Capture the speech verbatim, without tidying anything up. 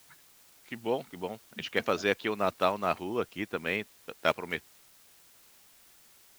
Que bom, que bom. A gente quer fazer aqui o Natal na rua aqui também, tá tá prometendo